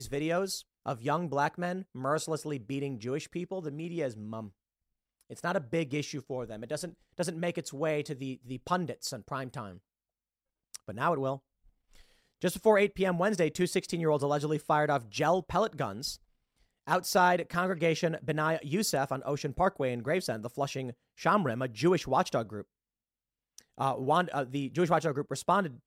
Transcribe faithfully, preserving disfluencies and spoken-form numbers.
videos of young black men mercilessly beating Jewish people, the media is mum. It's not a big issue for them. It doesn't doesn't make its way to the, the pundits on prime time. But now it will. Just before eight p.m. Wednesday, two sixteen-year-olds allegedly fired off gel pellet guns outside Congregation B'nai Yosef on Ocean Parkway in Gravesend, the Flushing Shamrim, a Jewish watchdog group. Uh, one, uh, the Jewish watchdog group responded